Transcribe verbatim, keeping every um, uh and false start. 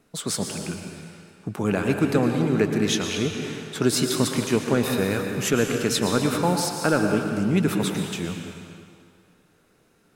soixante-deux. Vous pourrez la réécouter en ligne ou la télécharger sur le site franceculture point f r ou sur l'application Radio France à la rubrique des Nuits de France Culture.